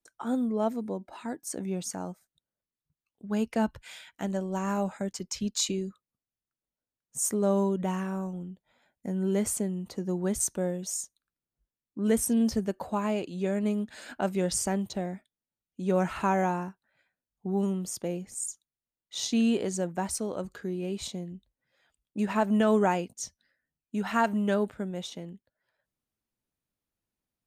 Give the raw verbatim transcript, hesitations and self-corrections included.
unlovable parts of yourself. Wake up and allow her to teach you. Slow down and listen to the whispers. Listen to the quiet yearning of your center, your hara, womb space. She is a vessel of creation. You have no right. You have no permission.